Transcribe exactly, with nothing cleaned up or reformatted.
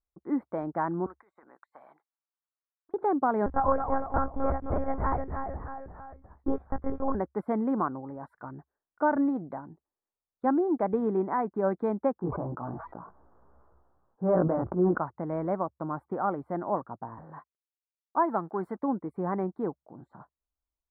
yhteenkään mun kysymykseen. Miten paljon sä oikeastaan tiedät meidän äidin äidin? Mistä te tunnette sen limanuljaskan, Karniddan? Ja minkä diilin äiti oikein teki sen kanssa? Herbert liikahtelee levottomasti Alicen olkapäällä, aivan kuin se tuntisi hänen kiukkunsa.